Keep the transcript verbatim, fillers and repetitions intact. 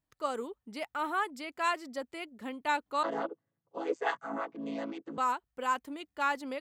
करू जे अहाँ जे काज जतेक घंटा करब ओहिसँ अहाँक नियमित वा प्राथमिक काजमे